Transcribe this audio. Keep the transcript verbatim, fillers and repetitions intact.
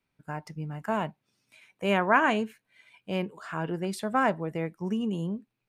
God to be my God. They arrive, and how do they survive? Where they're gleaning